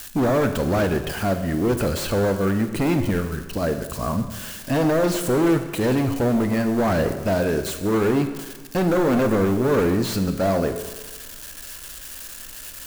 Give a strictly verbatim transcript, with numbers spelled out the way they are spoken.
"We are delighted to have you with us, however you came here," replied the clown. "And as for your getting home again, why, that is worry, and no one ever worries in the valley."